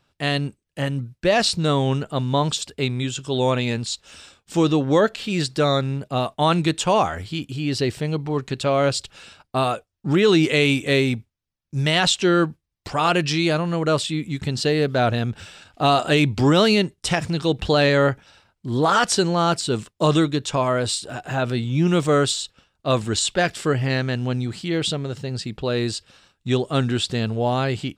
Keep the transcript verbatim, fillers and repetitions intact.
and and best known amongst a musical audience for the work he's done uh, on guitar. He he is a fingerboard guitarist, uh, really a a master prodigy. I don't know what else you, you can say about him. Uh, a brilliant technical player. Lots and lots of other guitarists have a universe of respect for him, and when you hear some of the things he plays, you'll understand why. He